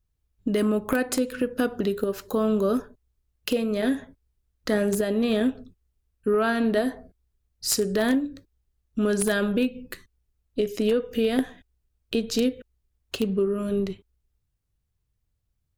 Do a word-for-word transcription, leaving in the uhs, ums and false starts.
Democratic Republic of Congo, Kenya, Tanzania, Rwanda, Sudan, Mozambique, Ethiopia, Egypt ki Burundi.